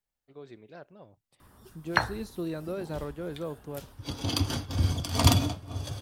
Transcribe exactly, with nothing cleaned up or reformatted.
Algo similar, ¿no? Yo estoy estudiando desarrollo de software.